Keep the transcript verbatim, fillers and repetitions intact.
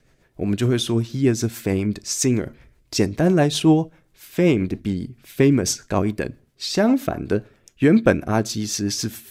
我们就会说 he is a famed singer。 简单来说， famed 比 famous 高一等，相反的，原本阿基斯是